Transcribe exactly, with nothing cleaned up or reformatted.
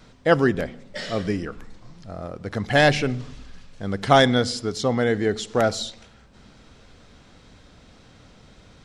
every day of the year. Uh, the compassion and the kindness that so many of you express